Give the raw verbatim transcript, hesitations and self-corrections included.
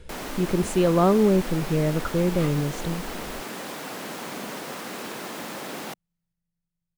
You can see a long way from here of a clear day, mister.